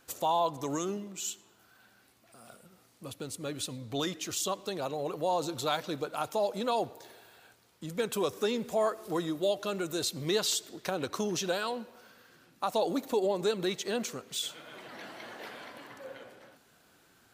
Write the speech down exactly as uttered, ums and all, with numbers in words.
fog the rooms. Uh, must have been maybe some bleach or something. I don't know what it was exactly, but I thought, you know, you've been to a theme park where you walk under this mist, kind of cools you down. I thought we could put one of them to each entrance.